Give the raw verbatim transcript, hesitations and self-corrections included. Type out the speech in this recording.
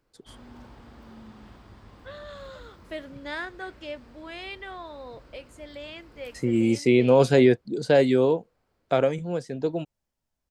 Fernando, qué bueno. Excelente, Sí, sí, no, o excelente. sea, yo, o sea, yo ahora mismo me siento como